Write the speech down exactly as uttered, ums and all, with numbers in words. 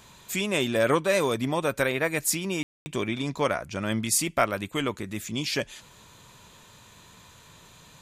Infine, il rodeo è di moda tra i ragazzini e i genitori li incoraggiano. N B C parla di quello che definisce